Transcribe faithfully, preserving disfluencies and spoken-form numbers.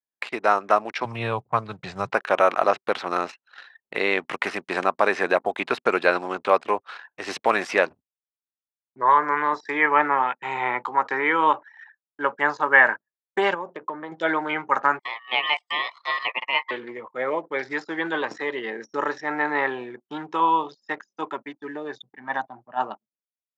que da, da mucho miedo cuando empiezan a atacar a, a las personas, eh, porque se empiezan a aparecer de a poquitos, pero ya de un momento a otro es exponencial. No, no, no, sí, bueno, eh, como te digo, lo pienso ver, pero te comento algo muy importante. El videojuego, pues yo estoy viendo la serie, estoy recién en el quinto, sexto capítulo de su primera temporada.